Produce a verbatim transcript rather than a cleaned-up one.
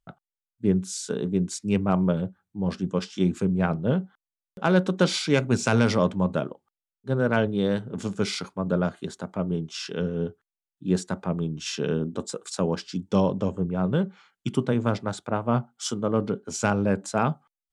więc, więc nie mamy możliwości jej wymiany, ale to też jakby zależy od modelu. Generalnie w wyższych modelach jest ta pamięć, jest ta pamięć do, w całości do, do wymiany i tutaj ważna sprawa, Synology zaleca